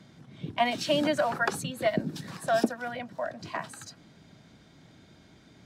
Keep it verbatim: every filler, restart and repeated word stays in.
and it changes over a season, so it's a really important test.